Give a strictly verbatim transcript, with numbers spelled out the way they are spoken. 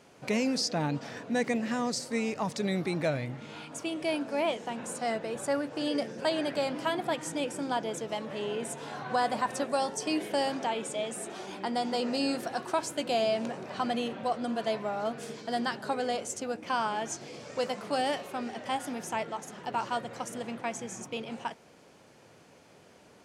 Game stand. Megan, how's the afternoon been going? It's been going great, thanks Toby. So we've been playing a game kind of like Snakes and Ladders with M Ps, where they have to roll two firm dices and then they move across the game how many, what number they roll, and then that correlates to a card with a quote from a person with sight loss about how the cost of living crisis has been impacted.